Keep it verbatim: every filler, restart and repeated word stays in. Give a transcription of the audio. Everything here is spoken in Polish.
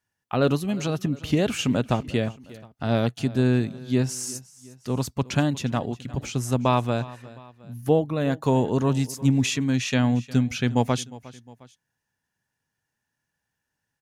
Ale rozumiem, że na tym pierwszym etapie, kiedy jest to rozpoczęcie nauki poprzez zabawę, w ogóle jako rodzic nie musimy się tym przejmować.